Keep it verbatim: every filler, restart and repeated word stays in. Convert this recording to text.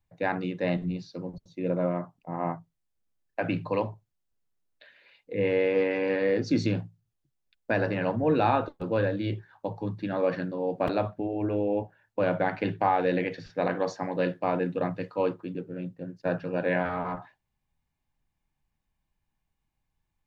anni di tennis, considerata da, da piccolo. E, sì, sì, poi alla fine l'ho mollato, poi da lì ho continuato facendo pallavolo, poi vabbè, anche il padel, che c'è stata la grossa moda del padel durante il Covid, quindi ovviamente ho iniziato a giocare a